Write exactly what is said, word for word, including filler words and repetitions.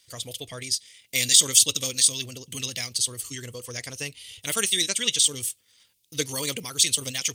across multiple parties, and they sort of split the vote and they slowly dwindle, dwindle it down to sort of who you're going to vote for, that kind of thing. And I've heard a theory that that's really just sort of the growing of democracy and sort of a natural